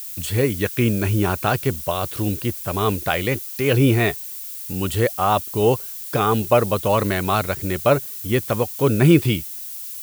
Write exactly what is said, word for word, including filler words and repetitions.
मुझे यकीन नहीं आता कि बाथरूम की तमाम टाइलें टेढ़ी हैं। मुझे आपको काम पर बतौर मेहमान रखने पर ये तवक्को नहीं थी।